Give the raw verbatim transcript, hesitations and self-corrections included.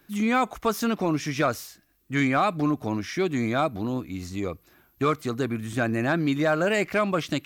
Dünya Kupası'nı konuşacağız. Dünya bunu konuşuyor, dünya bunu izliyor. Dört yılda bir düzenlenen, milyarları ekran başına